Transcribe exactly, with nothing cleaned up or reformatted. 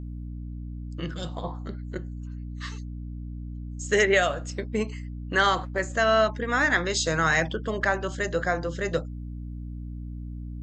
No. Stereotipi. No, questa primavera invece no, è tutto un caldo freddo, caldo freddo.